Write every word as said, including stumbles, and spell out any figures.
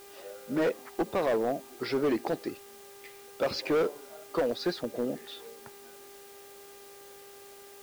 Mais auparavant, je vais les compter. Parce que, quand on sait son compte...